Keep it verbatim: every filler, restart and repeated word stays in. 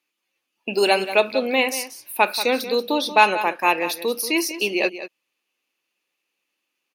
Durant prop d'un mes, faccions d'Hutus van atacar els Tutsis i els